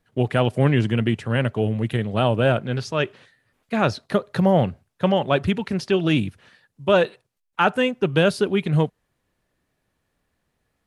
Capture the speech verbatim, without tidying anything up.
well, California is going to be tyrannical and we can't allow that. And it's like, guys, c- come on, come on. Like, people can still leave. But I think the best that we can hope